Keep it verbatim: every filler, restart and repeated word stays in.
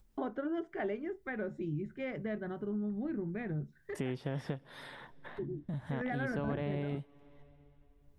Otros dos caleños, pero sí, es que de verdad nosotros somos muy rumberos. Sí, ya, ya. Eso Ajá. ya Y lo notaste, sobre, ¿no?